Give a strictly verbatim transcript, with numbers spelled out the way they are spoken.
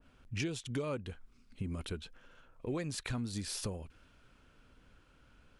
"Just God," he muttered. "Whence comes this thought?"